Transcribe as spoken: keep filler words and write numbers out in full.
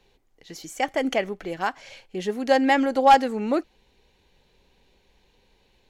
Je suis certaine qu'elle vous plaira et je vous donne même le droit de vous moquer.